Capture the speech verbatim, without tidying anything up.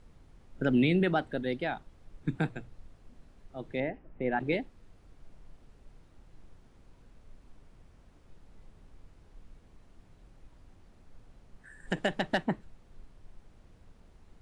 मतलब नींद में बात कर रहे हैं क्या? ओके, फिर आगे।